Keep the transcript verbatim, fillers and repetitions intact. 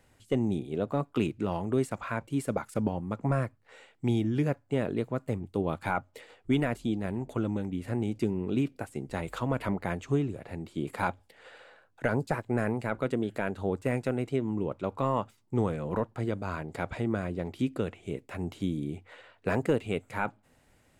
ที่จะหนีแล้วก็กรีดร้องด้วยสภาพที่สะบักสะบอมมากๆมีเลือดเนี่ยเรียกว่าเต็มตัวครับวินาทีนั้นพลเมืองดีท่านนี้จึงรีบตัดสินใจเข้ามาทำการช่วยเหลือทันทีครับหลังจากนั้นครับก็จะมีการโทรแจ้งเจ้าหน้าที่ตำรวจแล้วก็หน่วยรถพยาบาลครับให้มายังที่เกิดเหตุทันทีหลังเกิดเหตุครับ